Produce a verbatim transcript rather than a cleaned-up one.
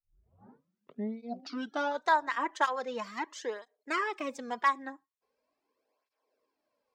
不知道到哪找我的牙齿，那该怎么办呢？